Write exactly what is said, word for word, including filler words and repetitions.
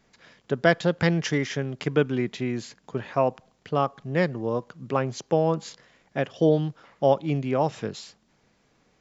The better penetration capabilities could help plug network blind spots at home or in the office.